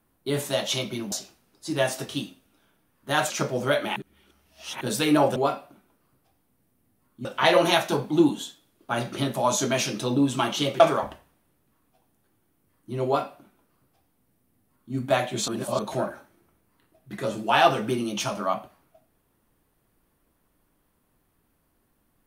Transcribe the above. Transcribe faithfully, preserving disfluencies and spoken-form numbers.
if that champion was. See, that's the key. That's triple threat match. Because they know that what? I don't have to lose by pinfall or submission to lose my champion. Cover up. You know what? You backed yourself into the corner. Because while they're beating each other up,